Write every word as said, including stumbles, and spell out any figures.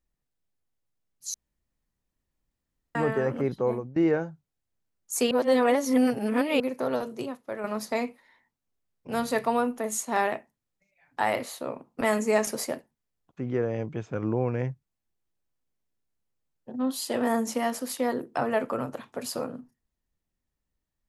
No Ah, tienes que no ir todos sé. los días. Sí, pues debería ser, no no ir todos los días, pero no sé, no sé cómo empezar a eso. Me da ansiedad social. Si quieres, empieza el lunes. No sé, me da ansiedad social hablar con otras personas.